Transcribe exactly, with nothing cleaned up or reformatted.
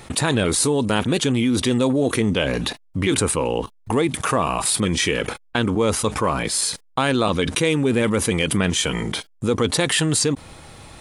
Tano sword that Mitchum used in The Walking Dead. Beautiful, great craftsmanship, and worth the price. I love it. Came with everything it mentioned. The protection symbol.